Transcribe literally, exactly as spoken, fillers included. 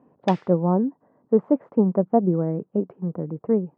Chapter one, the sixteenth of February, eighteen thirty-three.